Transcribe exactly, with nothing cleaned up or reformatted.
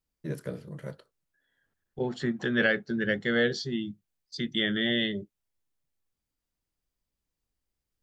y descansas un rato. O sí, tendrá, tendría que ver si, si tiene,